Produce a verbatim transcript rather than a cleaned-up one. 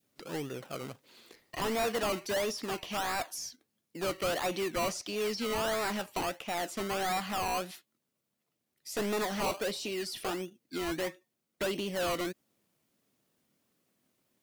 older. I don't know. I know that I'll dose my cats with it. I do rescues, you know. I have five cats, and they all have some mental health issues from, you know, their babyhood. And